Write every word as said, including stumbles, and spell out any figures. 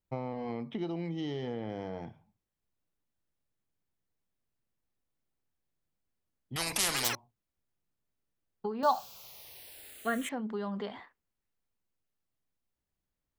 嗯，这个东西用电吗？不用，完全不用电。